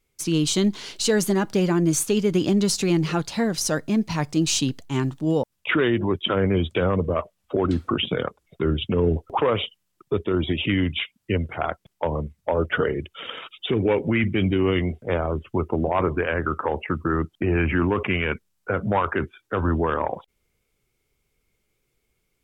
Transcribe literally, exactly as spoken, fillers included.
Association shares an update on his state of the industry and how tariffs are impacting sheep and wool. Trade with China is down about forty percent. There's no question that there's a huge impact on our trade. So what we've been doing, as with a lot of the agriculture groups, is you're looking at, at markets everywhere else.